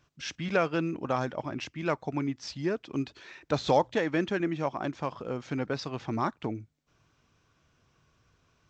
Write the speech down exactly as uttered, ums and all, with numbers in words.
Spielerin oder halt auch ein Spieler kommuniziert. Und das sorgt ja eventuell nämlich auch einfach äh, für eine bessere Vermarktung.